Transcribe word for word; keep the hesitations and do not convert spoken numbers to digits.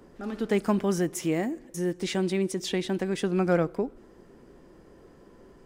Mamy tutaj kompozycję z tysiąc dziewięćset sześćdziesiątego siódmego roku.